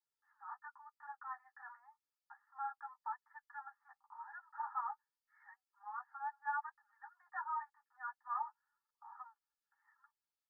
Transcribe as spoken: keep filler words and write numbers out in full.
स्नातकोत्तरकार्यक्रमे अस्माकं पाठ्यक्रमस्य आरम्भः षट् मासान् यावत् विलम्बितः इति ज्ञात्वा अहं विस्मितः।